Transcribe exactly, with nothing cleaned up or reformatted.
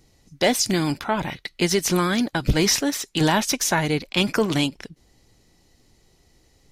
Best known product is its line of laceless, elastic-sided ankle-length